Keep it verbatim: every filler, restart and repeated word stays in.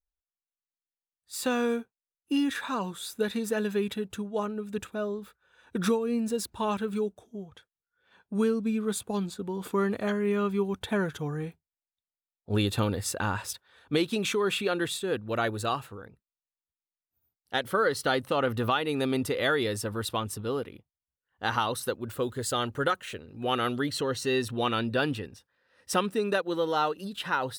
So, each house that is elevated to one of the twelve joins as part of your court, will be responsible for an area of your territory? Leotonis asked, making sure she understood what I was offering. At first, I'd thought of dividing them into areas of responsibility. A house that would focus on production, one on resources, one on dungeons. Something that will allow each house